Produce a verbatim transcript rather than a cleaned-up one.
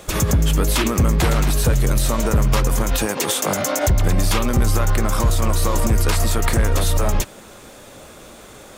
Spazier mit meinem Girl und ich zeig ihr einen Song, der dann bald auf mein Tape ist. Wenn die Sonne mir sagt, geh nach Haus und noch saufen, jetzt echt nicht okay ist, dann